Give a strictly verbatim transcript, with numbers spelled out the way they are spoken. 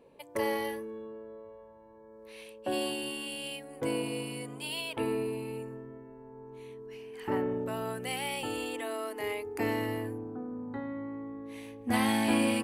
약간 힘든 일은 왜 한 번에 일어날까? 나에게